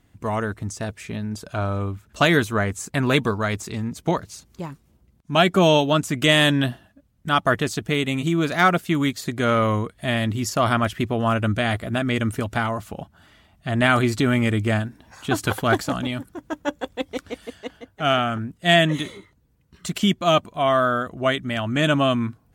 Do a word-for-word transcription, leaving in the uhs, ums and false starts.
broader conceptions of players' rights and labor rights in sports. Yeah. Michael, once again, not participating. He was out a few weeks ago, and he saw how much people wanted him back, and that made him feel powerful. And now he's doing it again, just to flex on you. Um, and to keep up our white male minimum,